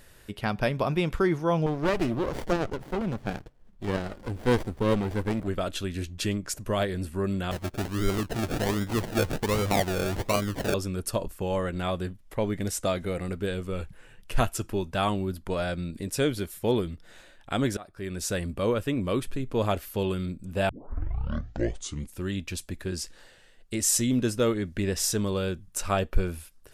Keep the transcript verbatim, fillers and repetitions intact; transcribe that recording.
campaign, but I'm being proved wrong already. What a start that Fulham have had. Yeah, and first and foremost, I think we've actually just jinxed Brighton's run now, because we were looking for just yesterday how the fans was in the top four, and now they're probably going to start going on a bit of a catapult downwards. But um, in terms of Fulham, I'm exactly in the same boat. I think most people had Fulham there bottom three just because it seemed as though it would be a similar type of